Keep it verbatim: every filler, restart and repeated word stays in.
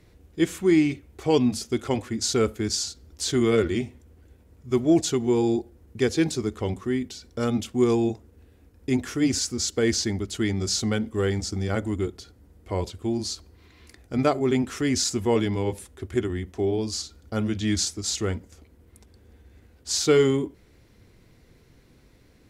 If we pond the concrete surface too early, the water will get into the concrete and will increase the spacing between the cement grains and the aggregate particles, and that will increase the volume of capillary pores and reduce the strength. So